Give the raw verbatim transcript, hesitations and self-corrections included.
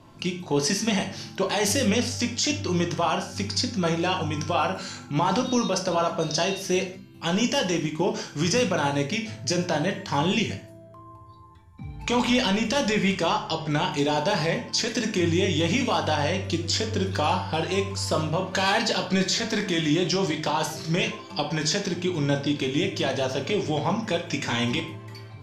की कोशिश में है। तो ऐसे में शिक्षित उम्मीदवार शिक्षित महिला उम्मीदवार माधोपुर बस्तवाड़ा पंचायत से अनीता देवी को विजय बनाने की जनता ने ठान ली है, क्योंकि अनीता देवी का अपना इरादा है। क्षेत्र के लिए यही वादा है कि क्षेत्र का हर एक संभव कार्य अपने क्षेत्र के लिए, जो विकास में अपने क्षेत्र की उन्नति के लिए किया जा सके, वो हम कर दिखाएंगे।